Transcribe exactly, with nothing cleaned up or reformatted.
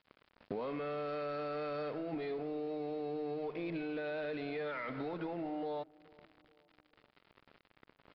وما أمروا إلا ليعبدوا الله